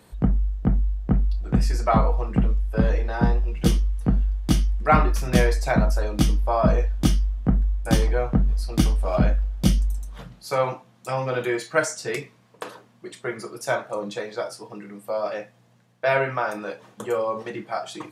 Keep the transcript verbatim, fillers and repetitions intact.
But this is about one hundred thirty-nine, one hundred, round it to the nearest ten, I'd say one hundred forty. There you go, it's one hundred forty. So all I'm going to do is press T, which brings up the tempo, and change that to one hundred forty. Bear in mind that your MIDI patch that